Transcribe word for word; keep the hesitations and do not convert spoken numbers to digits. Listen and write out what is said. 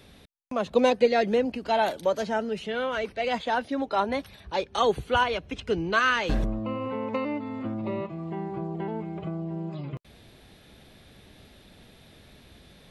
Mas como é aquele áudio mesmo que o cara bota a chave no chão, aí pega a chave e filma o carro, né? Aí, oh, fly, a pitch good night.